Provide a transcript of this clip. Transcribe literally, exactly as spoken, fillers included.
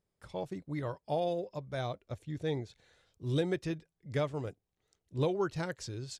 coffee. We are all about a few things: limited government, lower taxes,